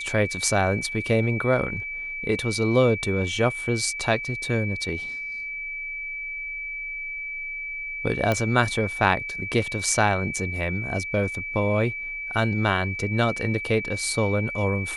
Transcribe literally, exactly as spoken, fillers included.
The trait of silence became ingrown. It was allured to as Joffre's taciturnity. But as a matter of fact, the gift of silence in him, as both a boy and man, did not indicate a sullen or